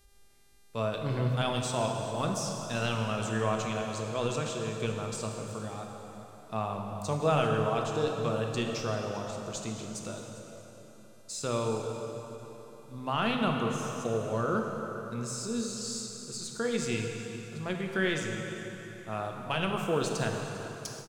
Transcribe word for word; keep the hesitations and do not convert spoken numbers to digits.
But mm-hmm. I only saw it once, and then when I was rewatching it, I was like, oh, there's actually a good amount of stuff I forgot. Um, so I'm glad I rewatched it, but I did try to watch The Prestige instead. So my number four, and this is this is crazy. This might be crazy. Uh, my number four is Tenet.